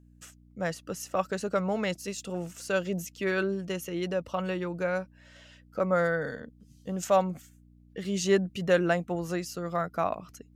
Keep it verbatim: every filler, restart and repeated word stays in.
Ben, c'est pas si fort que ça comme mot, mais tu sais, je trouve ça ridicule d'essayer de prendre le yoga comme un, une forme rigide puis de l'imposer sur un corps, tu sais.